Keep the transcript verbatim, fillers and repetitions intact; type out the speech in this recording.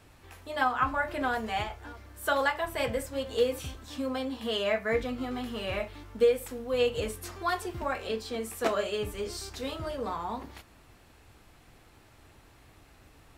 you know, I'm working on that. So like I said, this wig is human hair, virgin human hair. This wig is twenty-four inches, so it is extremely long.